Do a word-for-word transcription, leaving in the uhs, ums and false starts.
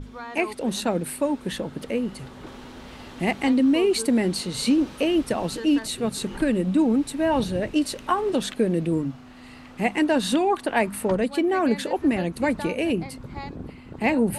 echt ons zouden focussen op het eten. He, en de meeste mensen zien eten als iets wat ze kunnen doen, terwijl ze iets anders kunnen doen. He, en dat zorgt er eigenlijk voor dat je nauwelijks opmerkt wat je eet. He, hoe